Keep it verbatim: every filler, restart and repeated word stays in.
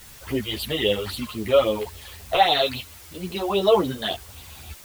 previous videos, you can go ag and you get way lower than that.